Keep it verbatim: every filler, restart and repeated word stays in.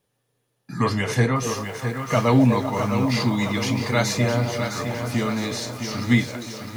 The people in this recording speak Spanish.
Los viajeros, los viajeros, cada uno con su idiosincrasia, sus sensaciones, sus vidas.